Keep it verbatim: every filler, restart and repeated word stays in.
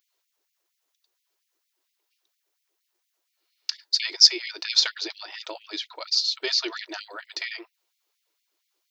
So you can see here the dev server is able to handle all these requests. So basically right now we're imitating